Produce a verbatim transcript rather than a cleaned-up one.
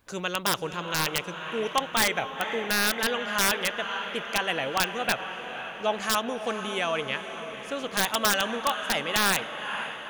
คือมันลำบากคนทำงานไงคือกูต้องไปแบบประตูน้ำร้านรองเท้าอย่างเงี้ยแต่ติดกันหลายๆวันเพื่อแบบรองเท้ามึงคนเดียวอะไรเงี้ยซึ่งสุดท้ายเอามาแล้วมึงก็ใส่ไม่ได้